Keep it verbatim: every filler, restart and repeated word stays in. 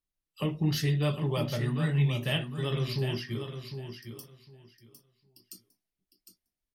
El Consell va aprovar per unanimitat la resolució.